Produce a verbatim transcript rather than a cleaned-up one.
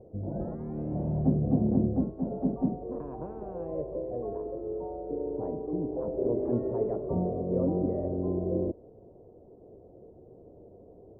Mein Fußabdruckanzeiger funktioniert.